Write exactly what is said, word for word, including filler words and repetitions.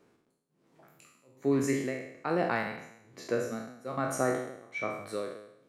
Obwohl sich längst alle einig sind, dass man die Sommerzeit abschaffen sollte,